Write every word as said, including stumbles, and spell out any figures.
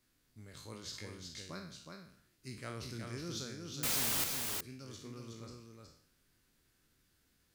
mejores que en España, España. Y que a los treinta y dos años defiendan los colores de la